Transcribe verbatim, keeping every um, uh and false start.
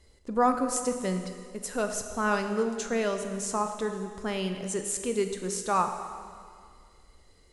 The bronco stiffened, its hoofs plowing little trails in the soft dirt of the plain as it skidded to a stop.